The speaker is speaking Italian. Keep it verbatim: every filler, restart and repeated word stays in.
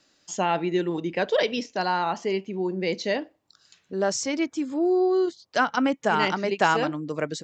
sa videoludica. Tu l'hai vista la serie TV invece? La serie TV s a a Di metà, a metà, ma Netflix? non dovrebbe